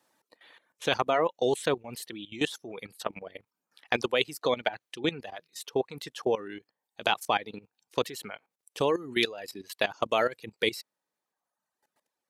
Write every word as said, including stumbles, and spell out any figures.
So Habarel also wants to be useful in some way, and the way he's gone about doing that is talking to Toru about fighting Fortissimo. Toru realizes that Habarel can basically